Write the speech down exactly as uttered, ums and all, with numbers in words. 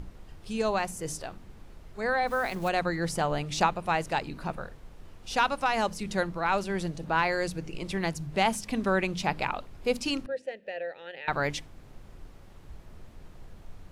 P O S system. Wherever and whatever you're selling, Shopify's got you covered. Shopify helps you turn browsers into buyers with the internet's best converting checkout. fifteen percent better on average